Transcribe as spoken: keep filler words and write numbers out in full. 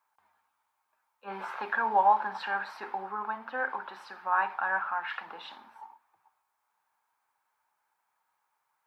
It is thicker walled and serves to overwinter or to survive other harsh conditions.